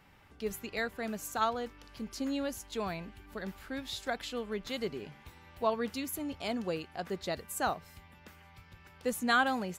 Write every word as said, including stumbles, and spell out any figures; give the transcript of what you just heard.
gives the airframe a solid, continuous join for improved structural rigidity while reducing the end weight of the jet itself. This not only